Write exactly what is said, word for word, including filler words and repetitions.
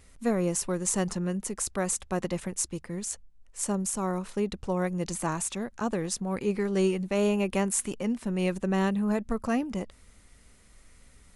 Various were the sentiments expressed by the different speakers, some sorrowfully deploring the disaster, others more eagerly inveighing against the infamy of the man who had proclaimed it.